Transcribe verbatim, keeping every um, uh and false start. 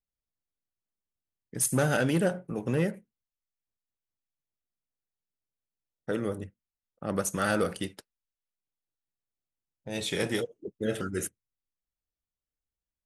اسمها أميرة الأغنية؟ حلوة دي. أه بسمعها له أكيد. ماشي، أدي أول أغنية في الليست.